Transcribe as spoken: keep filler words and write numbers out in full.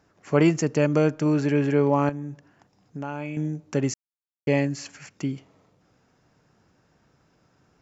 fourteen September two zero zero one, nine thirty seconds fifty